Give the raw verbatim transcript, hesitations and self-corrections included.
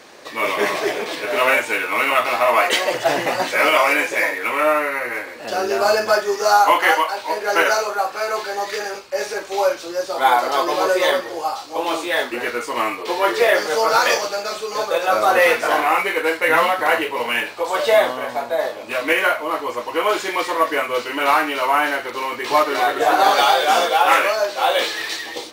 No, no, es que lo ven en serio, no me vengan a dejar ahí. Ustedes lo ven en serio, no me... Charlie vale para ayudar okay, a, a, en realidad a los raperos que no tienen ese esfuerzo y esa claro, fuerza. No, como vale siempre, empujar, ¿no? Como siempre. Y que estén sonando. Como siempre. Que estén sonando, que tengan su nombre. Que estén la sonando y que estén pegados a la calle, por lo menos. Como siempre, Satelo. Ya, mira, una cosa, ¿por qué no decimos eso rapeando del primer año y la vaina que tú noventa y cuatro y dale, dale, dale, dale, dale.